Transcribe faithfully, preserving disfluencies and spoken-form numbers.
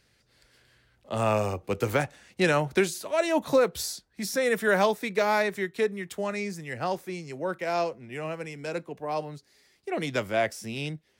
Uh, but the, va- you know, there's audio clips. He's saying if you're a healthy guy, if you're a kid in your twenties and you're healthy and you work out and you don't have any medical problems, you don't need the vaccine.